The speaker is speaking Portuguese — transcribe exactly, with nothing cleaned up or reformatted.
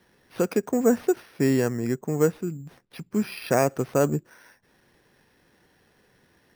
Só que é conversa feia, amiga. Conversa, tipo, chata, sabe?